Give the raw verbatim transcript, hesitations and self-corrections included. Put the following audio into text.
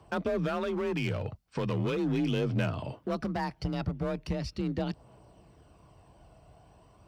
Napa Valley Radio, for the way we live now. Welcome back to Napa Broadcasting.